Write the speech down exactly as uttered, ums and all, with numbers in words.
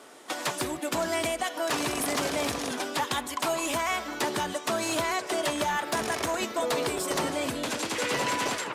झूठ बोलने दा कोई रीजन नहीं, ना आज कोई है ना कल कोई है, तेरे यार दा कोई कंपटीशन नहीं।